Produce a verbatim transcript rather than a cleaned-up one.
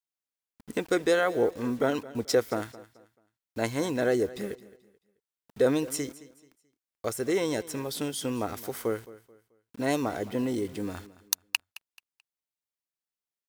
Nyimpa biara wɔ mbra mu kyɛfa, na hɛn nyinara yɛ pɛ. Dɛm ntsi, ɔsɛ dɛ yenya tsema sunsum ma afofor na yɛma adwen no yɛ edwuma.